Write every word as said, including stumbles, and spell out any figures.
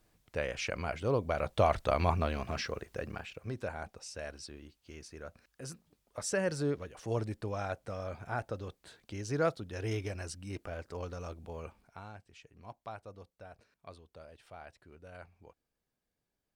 teljesen más dolog, bár a tartalma nagyon hasonlít egymásra. Mi tehát a szerzői kézirat? Ez a szerző vagy a fordító által átadott kézirat, ugye régen ez gépelt oldalakból át, és egy mappát adott át, azóta egy fájlt küld el.